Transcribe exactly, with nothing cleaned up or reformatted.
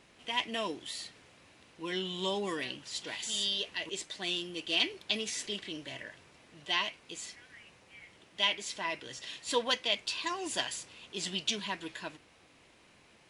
that knows we're lowering stress. He uh, is playing again, and he's sleeping better. That is, that is fabulous. So what that tells us is we do have recovery.